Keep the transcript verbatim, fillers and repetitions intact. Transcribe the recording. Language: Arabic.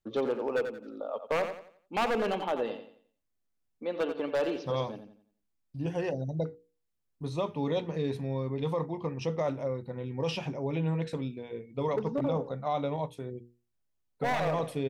الجوله الاولى بالابطال ما ظل منهم حدا يعني. مين ظل؟ يمكن باريس بس اه منهم. دي حقيقه يعني عندك بالظبط. وريال إيه اسمه ليفربول كان مشجع الأ- كان المرشح الاولاني انه يكسب ال- دوري الابطال كلها، بالضبط. وكان اعلى نقط في كان اعلى نقط اه في